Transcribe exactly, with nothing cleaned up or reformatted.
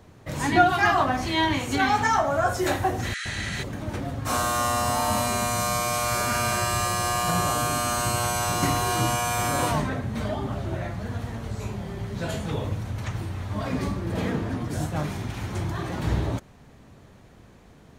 收到我现在收到我都去了。这是我。